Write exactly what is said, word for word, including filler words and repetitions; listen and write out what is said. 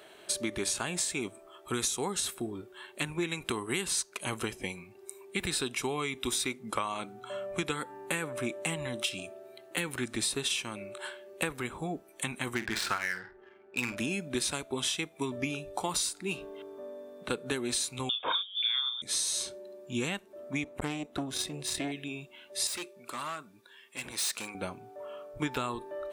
Be decisive, resourceful, and willing to risk everything. It is a joy to seek God with our every energy, every decision, every hope, and every desire. Indeed, discipleship will be costly, that there is no choice. Yet, we pray to sincerely seek God and His kingdom without